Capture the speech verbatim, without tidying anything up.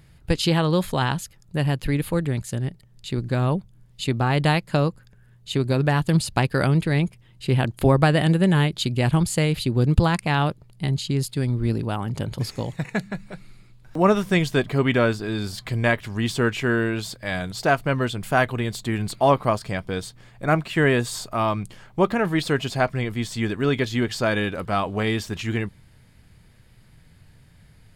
But she had a little flask that had three to four drinks in it. She would go. She would buy a Diet Coke. She would go to the bathroom, spike her own drink. She had four by the end of the night. She'd get home safe. She wouldn't black out. And she is doing really well in dental school. One of the things that Coby does is connect researchers and staff members and faculty and students all across campus. And I'm curious, um, what kind of research is happening at V C U that really gets you excited about ways that you can